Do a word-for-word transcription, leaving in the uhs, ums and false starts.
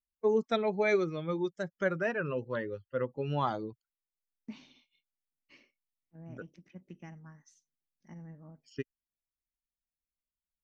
Me gustan los juegos, no me gusta es perder en los juegos, pero ¿cómo hago? A ver, D- hay que practicar más, a lo mejor. Sí,